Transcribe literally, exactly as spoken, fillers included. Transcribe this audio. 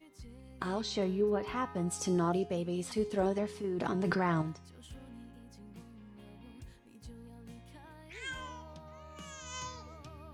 I'll show you what happens to naughty babies who throw their food on the ground.